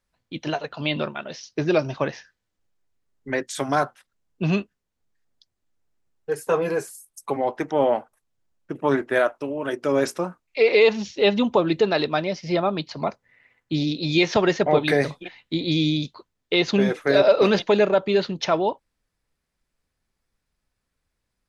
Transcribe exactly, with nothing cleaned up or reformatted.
y te la recomiendo, hermano. Es, es de las mejores. Metsumat. Ujú. Esta también es como tipo, tipo literatura y todo esto. Es, es de un pueblito en Alemania, así se llama Midsommar, y, y es sobre ese Ok, pueblito. Y, y es un, ah, perfecto. un spoiler rápido, es un chavo